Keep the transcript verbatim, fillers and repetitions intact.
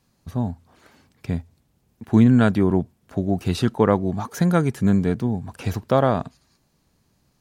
그래서 이렇게 보이는 라디오로 보고 계실 거라고 막 생각이 드는데도 막 계속 따라